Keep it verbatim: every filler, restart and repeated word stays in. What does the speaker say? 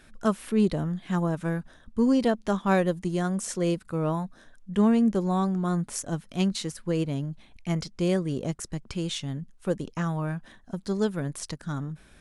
of freedom, however, buoyed up the heart of the young slave girl during the long months of anxious waiting and daily expectation for the hour of deliverance to come.